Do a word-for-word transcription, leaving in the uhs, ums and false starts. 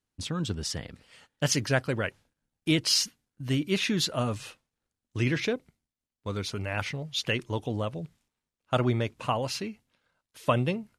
concerns are the same. That's exactly right. It's the issues of leadership, whether it's the national, state, local level. How do we make policy? Funding.